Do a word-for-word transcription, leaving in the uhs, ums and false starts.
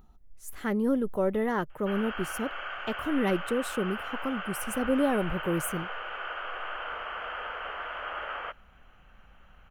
স্থানীয় লোকৰ দ্বাৰা আক্ৰমণৰ পিছত এখন ৰাজ্যৰ শ্ৰমিকসকল গুচি যাবলৈ আৰম্ভ কৰিছিল।